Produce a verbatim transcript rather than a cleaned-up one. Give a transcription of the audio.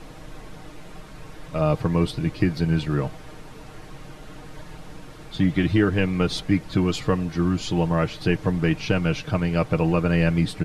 uh, for most of the kids in Israel. So you could hear him uh, speak to us from Jerusalem, or I should say from Beit Shemesh, coming up at eleven a m Eastern